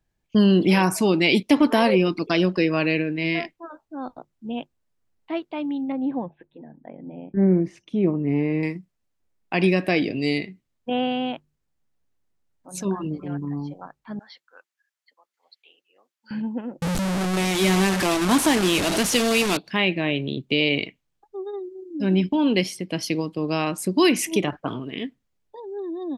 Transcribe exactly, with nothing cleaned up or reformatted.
うん、いや、そうね。行ったことあるよとかよく言われるね。そうそうそう。ね。大体みんな日本好きなんだよね。うん、好きよね。ありがたいよね。ね。そんなそう感じで私なの。は楽しく仕事をしているよ。ね、いや、なんかまさに私も今海外にいて、うんうんうん日本でしてた仕事がすごい好うんきだったのね。